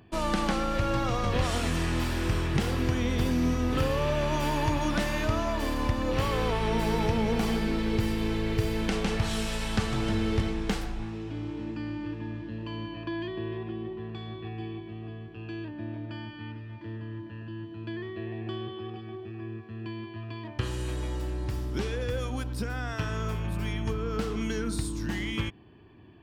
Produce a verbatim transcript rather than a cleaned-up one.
Times we were mistreated.